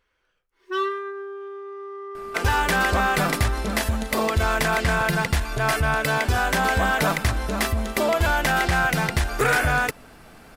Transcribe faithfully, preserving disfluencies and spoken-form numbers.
Na na na na, oh na na na na, na na na na na na, oh na na na na, na na.